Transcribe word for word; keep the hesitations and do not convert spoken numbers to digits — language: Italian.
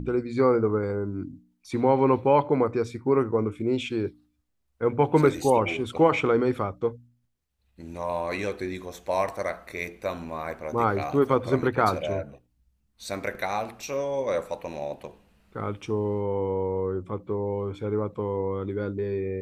televisione dove mh, si muovono poco, ma ti assicuro che quando finisci è un po' come sei squash. distrutto. Squash l'hai mai fatto? No, io ti dico sport, racchetta, mai Mai. Tu hai praticato, fatto però mi sempre calcio. piacerebbe. Sempre calcio e ho fatto nuoto. Calcio, hai fatto, sei arrivato a livelli